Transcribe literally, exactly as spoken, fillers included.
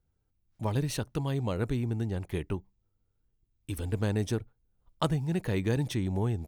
വളരെ ശക്തമായി മഴ പെയ്യുമെന്ന് ഞാൻ കേട്ടു. ഇവന്റ് മാനേജർ അതെങ്ങനെ കൈകാര്യം ചെയ്യുമോ എന്തോ.